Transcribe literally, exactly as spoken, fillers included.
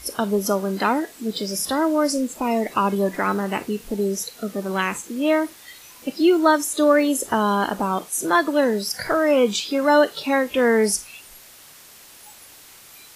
of the Zolan Dart, which is a Star Wars-inspired audio drama that we produced over the last year. If you love stories uh, about smugglers, courage, heroic characters,